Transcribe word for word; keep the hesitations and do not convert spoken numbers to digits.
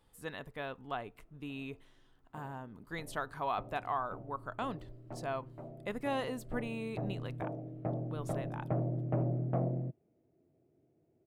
in Ithaca, like the um, Green Star Co-op, that are worker owned. So Ithaca is pretty neat like that. We'll say that.